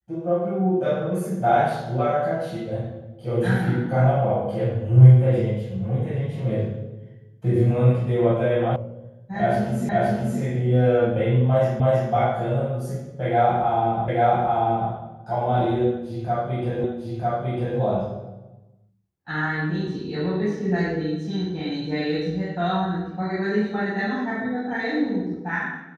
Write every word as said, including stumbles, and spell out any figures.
do próprio, da própria cidade do Aracati, né? Que é onde fica o Aham. carnaval, que é muita gente, muita gente mesmo. Teve um ano que deu até mais. Acho que, se- Caramba. acho que seria bem mais, mais bacana você pegar a, pegar a calmaria de Capuí, que é do, de Capuí, que é do lado. Ah, entendi. Eu vou pesquisar direitinho, Kennedy, aí eu te retorno, que qualquer coisa a gente pode até marcar para ir pra praia junto, tá?